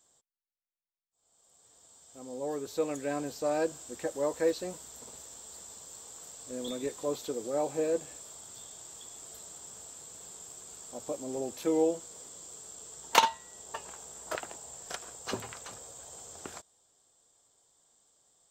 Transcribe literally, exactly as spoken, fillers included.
I'm going to lower the cylinder down inside the well casing, and when I get close to the well head, I'll put my little tool